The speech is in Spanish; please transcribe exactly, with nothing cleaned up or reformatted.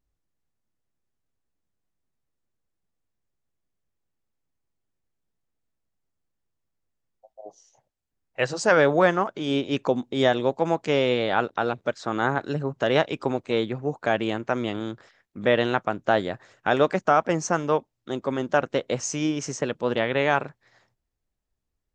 Eso se ve bueno y, y, com- y algo como que a, a las personas les gustaría y como que ellos buscarían también ver en la pantalla. Algo que estaba pensando en comentarte es si, si se le podría agregar